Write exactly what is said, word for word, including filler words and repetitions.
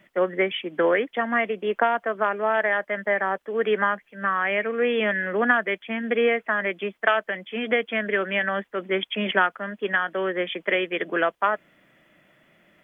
optzeci și doi, cea mai ridicată valoare a temperaturii maxime a aerului în luna decembrie s-a înregistrat în cinci decembrie o mie nouă sute optzeci și cinci la Câmpina douăzeci și trei virgulă patru.